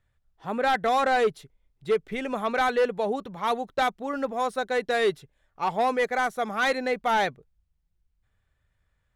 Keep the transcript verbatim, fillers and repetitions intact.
हमरा डर अछि जे फिल्म हमरा लेल बहुत भावुकतापूर्ण भऽ सकैत अछि आ हम एकरा सम्हारि नहि पायब।